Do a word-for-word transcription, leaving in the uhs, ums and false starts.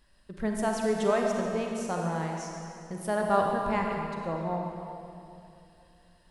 The princess rejoiced and thanked Sunrise, and set about her packing to go home.